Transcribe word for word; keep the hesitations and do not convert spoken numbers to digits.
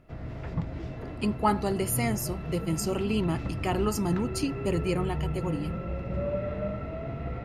En cuanto al descenso, Defensor Lima y Carlos Manucci perdieron la categoría.